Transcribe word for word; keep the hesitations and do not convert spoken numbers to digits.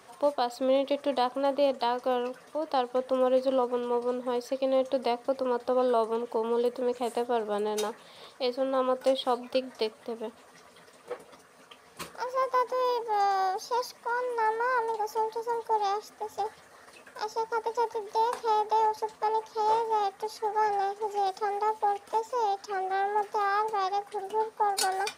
পাঁচ মিনিট একটু ঢাকনা দিয়ে ডাকবো, তারপর তোমার ওই যে লবণ মবন হয়েছে কিনা একটু দেখো। তোমার তো আবার লবণ কম হলে তুমি খাইতে পারবে না, না এই জন্য আমার তো সব দিক দেখতে হবে। আচ্ছা দাদু শেষ কর না মা, আমি গোসল টোসল করে আসতেছি। আশা খাতে খাতে দে খেয়ে দে, ওষুধ পানি খেয়ে যায় একটু শুবা না, যে ঠান্ডা পড়তেছে এই ঠান্ডার মধ্যে আর বাইরে ঘুরঘুর করবো না।